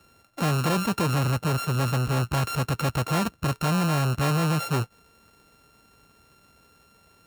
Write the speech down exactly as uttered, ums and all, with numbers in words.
El dret de tots els recursos desenvolupats sota aquest acord pertanyen a l'empresa Yahoo!